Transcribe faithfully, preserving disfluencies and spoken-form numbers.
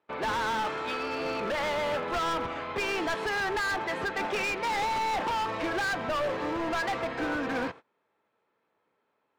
ラッキーメロンピーナスなんて素敵ね僕らの生まれてくる